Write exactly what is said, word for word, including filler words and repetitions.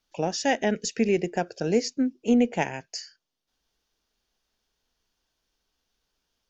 klasse en spylje de kapitalisten yn 'e kaart.